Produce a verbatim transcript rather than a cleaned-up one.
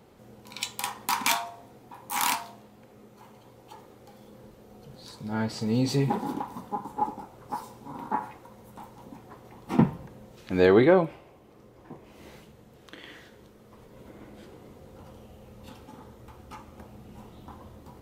It's nice and easy. And there we go.